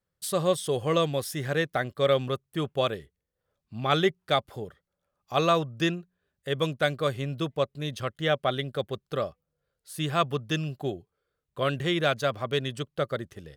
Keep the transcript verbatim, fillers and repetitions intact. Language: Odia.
ଶହ ଷୋହଳ ମସିହାରେ ତାଙ୍କର ମୃତ୍ୟୁ ପରେ, ମାଲିକ୍ କାଫୁର୍, ଆଲାଉଦ୍ଦିନ୍ ଏବଂ ତାଙ୍କ ହିନ୍ଦୁ ପତ୍ନୀ ଝଟ୍ୟାପାଲିଙ୍କ ପୁତ୍ର ଶିହାବୁଦ୍ଦିନ୍‌ଙ୍କୁ କଣ୍ଢେଇ ରାଜା ଭାବେ ନିଯୁକ୍ତ କରିଥିଲେ ।